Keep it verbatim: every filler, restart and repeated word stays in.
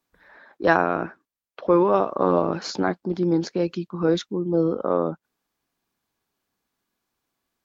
jeg prøver at snakke med de mennesker, jeg gik på højskole med, og